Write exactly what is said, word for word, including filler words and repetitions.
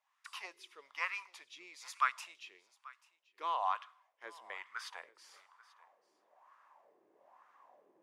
kids from getting to Jesus by teaching, God has made mistakes.